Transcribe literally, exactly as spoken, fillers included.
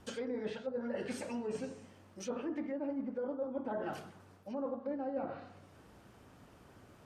shaqeynaya shaqadana ay ka socon weysay musharaxiinta geedaha iyo gidaarada uma taagna umana qodbeynayaan